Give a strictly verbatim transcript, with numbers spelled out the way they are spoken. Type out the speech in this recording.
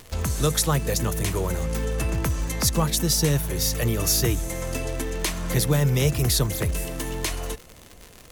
Looks like there's nothing going on. Scratch the surface and you'll see. Because we're making something.